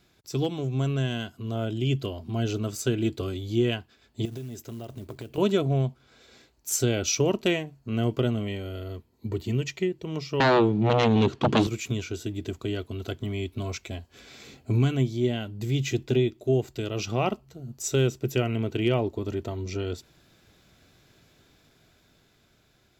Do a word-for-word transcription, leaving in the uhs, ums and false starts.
В цілому в мене на літо, майже на все літо, є єдиний стандартний пакет одягу. Це шорти, неопренові ботиночки, тому що мені в них тупо зручніше сидіти в каяку, не так німіють ножки. В мене є дві чи три кофти Rashguard, це спеціальний матеріал, котрий там вже